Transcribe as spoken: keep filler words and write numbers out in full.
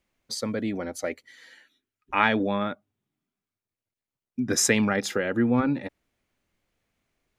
somebody when it's like, I want the same rights for everyone. And